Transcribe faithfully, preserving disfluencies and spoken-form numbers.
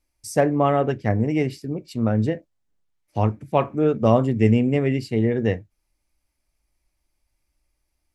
kişisel manada kendini geliştirmek için bence farklı farklı daha önce deneyimlemediği şeyleri de